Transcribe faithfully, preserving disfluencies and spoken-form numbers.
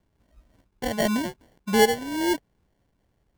धेरै